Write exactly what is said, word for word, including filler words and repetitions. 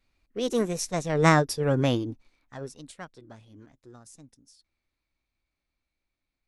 Reading this letter aloud to Romain, I was interrupted by him at the last sentence.